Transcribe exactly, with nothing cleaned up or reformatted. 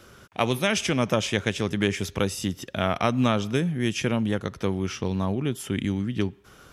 А вот знаешь что, Наташа, я хотел тебя еще спросить. Однажды вечером я как-то вышел на улицу и увидел